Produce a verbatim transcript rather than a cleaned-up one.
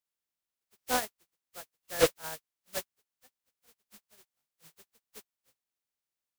Society described the show as the most successful television program in British history.